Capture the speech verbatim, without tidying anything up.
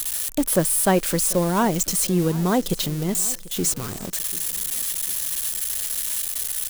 "It's a sight for sore eyes to see you in my kitchen, miss," she smiled.